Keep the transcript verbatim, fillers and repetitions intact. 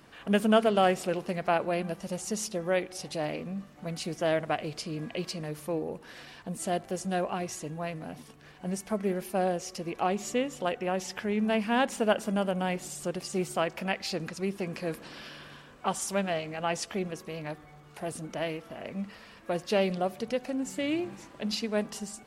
And there's another nice little thing about Weymouth that her sister wrote to Jane when she was there in about eighteen oh four and said, there's no ice in Weymouth. And this probably refers to the ices, like the ice cream they had. So that's another nice sort of seaside connection, because we think of us swimming and ice cream as being a present-day thing. Whereas Jane loved a dip in the sea, and she went to